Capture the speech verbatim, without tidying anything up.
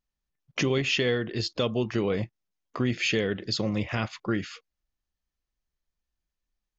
Joy shared is double joy, grief shared is only half grief.